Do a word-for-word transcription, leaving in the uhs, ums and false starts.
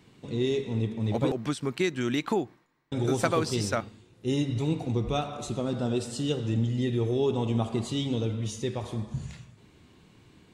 Et on, est, on, est on, pas... peut, on peut se moquer de l'éco. Ça va aussi, ça. Et donc, on ne peut pas se permettre d'investir des milliers d'euros dans du marketing, dans de la publicité partout.